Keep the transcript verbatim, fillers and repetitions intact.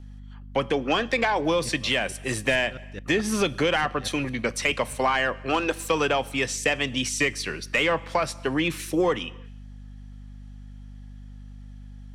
But the one thing I will suggest is that this is a good opportunity to take a flyer on the Philadelphia seventy-sixers. They are plus three forty.